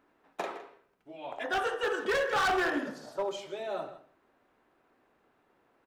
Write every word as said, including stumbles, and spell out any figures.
Boah. Ey, das, ist, das geht gar nicht! Das ist so schwer.